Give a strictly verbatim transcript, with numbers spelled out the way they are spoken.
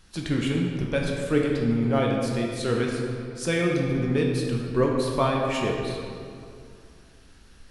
Constitution, the best frigate in the United States service, sailed into the midst of Broke's five ships.